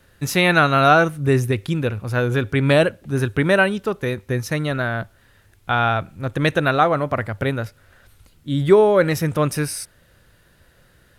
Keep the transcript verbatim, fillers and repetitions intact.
enseñan a nadar desde kinder. O sea, desde el primer, desde el primer añito te, te enseñan a, a... No te meten al agua, ¿no? Para que aprendas. Y yo en ese entonces...